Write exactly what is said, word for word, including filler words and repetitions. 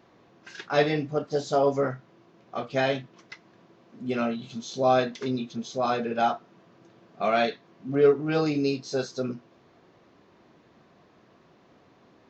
I didn't put this over, okay? You know, you can slide and you can slide it up. All right, Real, really neat system.